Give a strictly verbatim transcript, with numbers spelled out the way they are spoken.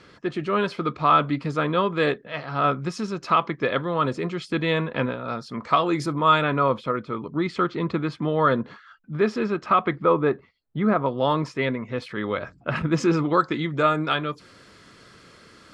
that you join us for the pod, because I know that uh, this is a topic that everyone is interested in, and uh, some colleagues of mine I know have started to research into this more. And this is a topic, though, that you have a long-standing history with. This is work that you've done, I know,